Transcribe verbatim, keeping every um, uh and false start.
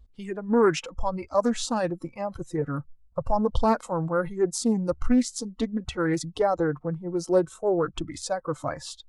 he had emerged upon the other side of the amphitheater, upon the platform where he had seen the priests and dignitaries gathered when he was led forward to be sacrificed.